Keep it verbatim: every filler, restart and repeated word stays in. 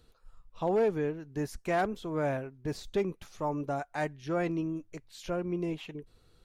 However, these camps were distinct from the adjoining extermination